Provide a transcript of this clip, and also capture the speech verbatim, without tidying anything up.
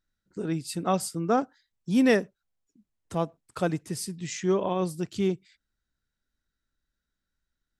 için aslında yine tat kalitesi düşüyor. Ağızdaki